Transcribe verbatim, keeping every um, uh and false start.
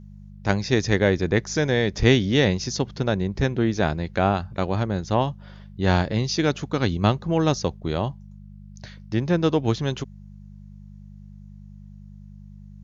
당시에 제가 이제 넥슨을 제이의 엔씨소프트나 닌텐도이지 않을까라고 하면서 야, 엔씨가 주가가 이만큼 올랐었고요. 닌텐도도 보시면 주